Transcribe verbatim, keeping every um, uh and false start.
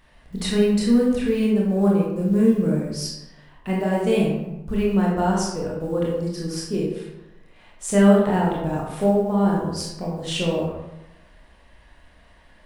Between two and three in the morning the moon rose, and I then, putting my basket aboard a little skiff, sailed out about four miles from the shore.